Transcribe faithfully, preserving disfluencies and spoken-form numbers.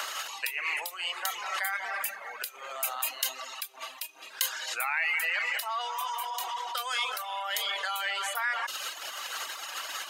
tìm vui khắp các nẻo đường. Dài đêm thâu tôi ngồi đời sáng.